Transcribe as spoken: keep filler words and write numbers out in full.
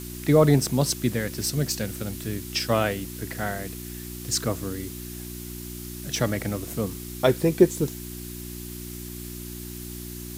the audience must be there to some extent for them to try Picard, Discovery, and try to make another film. I think it's the